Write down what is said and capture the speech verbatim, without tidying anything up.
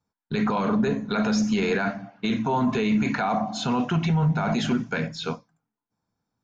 Le corde, la tastiera, il ponte e i pick-up sono tutti montati sul pezzo.